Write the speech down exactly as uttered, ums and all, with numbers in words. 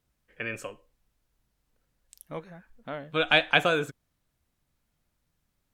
an insult. Okay, all right. But I, I thought this